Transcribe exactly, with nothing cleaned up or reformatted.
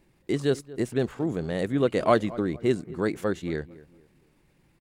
it's just, it's been proven, man. If you look at R G three, his great first year,